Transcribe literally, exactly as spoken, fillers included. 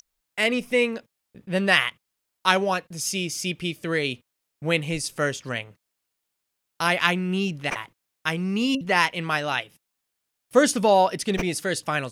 anything than that, I want to see C P three win his first ring. I I need that. I need that in my life. First of all, it's going to be his first finals